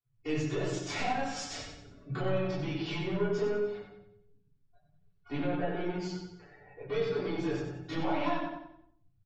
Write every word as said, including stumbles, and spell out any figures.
Is this test going to be cumulative? Do you know what that means? It basically means this. Do I have